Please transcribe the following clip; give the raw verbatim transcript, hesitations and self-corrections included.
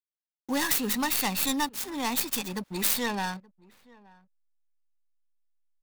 我要是有什么闪失，那自然是姐姐的不是了。